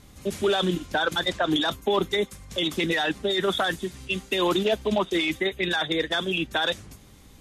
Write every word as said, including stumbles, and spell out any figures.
cúpula militar, María Camila, porque el general Pedro Sánchez, en teoría, como se dice en la jerga militar,